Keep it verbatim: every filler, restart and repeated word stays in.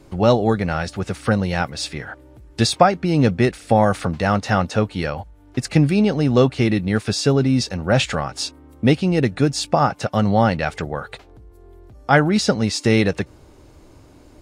well organized with a friendly atmosphere. Despite being a bit far from downtown Tokyo, it's conveniently located near facilities and restaurants, making it a good spot to unwind after work. I recently stayed at the